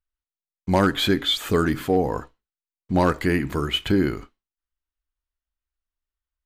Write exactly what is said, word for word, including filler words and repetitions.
Mark six thirty-four, Mark eight verse two.